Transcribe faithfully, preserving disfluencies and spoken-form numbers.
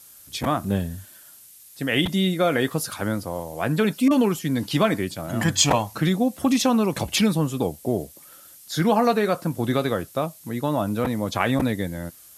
지만 네. 지금 에이디가 레이커스 가면서 완전히 뛰어놀 수 있는 기반이 돼 있잖아요. 그렇죠. 그리고 포지션으로 겹치는 선수도 없고 드루 할러데이 같은 보디가드가 있다. 뭐 이건 완전히 뭐 자이언에게는